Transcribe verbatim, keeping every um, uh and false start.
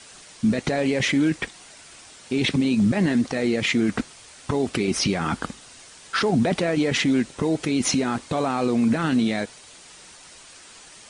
beteljesült, és még be nem teljesült proféciák. Sok beteljesült proféciát találunk Dániel